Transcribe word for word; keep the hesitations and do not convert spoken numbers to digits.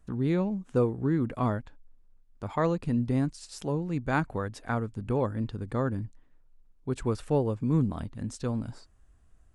The real, though rude art. The harlequin danced slowly backwards out of the door into the garden, which was full of moonlight and stillness.